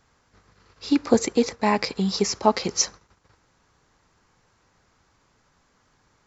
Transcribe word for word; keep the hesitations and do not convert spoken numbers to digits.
He put it back in his pocket.